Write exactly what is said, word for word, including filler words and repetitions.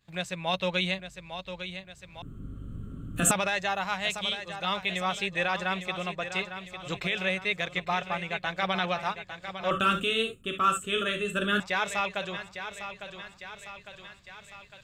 से मौत हो गई है से मौत हो गई है से मौत ऐसा बताया जा रहा है कि उस गांव के निवासी देराज राम के दोनों बच्चे जो खेल रहे थे, घर के बाहर पानी का टांका बना हुआ था और टांके के पास खेल रहे थे। इस दरमियान चार साल का जो चार साल का जो चार साल का जो चार साल का